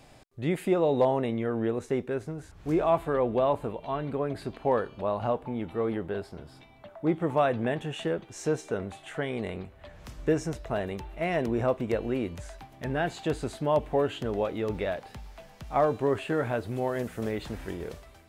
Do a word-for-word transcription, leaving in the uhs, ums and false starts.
Do you feel alone in your real estate business? We offer a wealth of ongoing support while helping you grow your business. We provide mentorship, systems, training, business planning, and we help you get leads. And that's just a small portion of what you'll get. Our brochure has more information for you.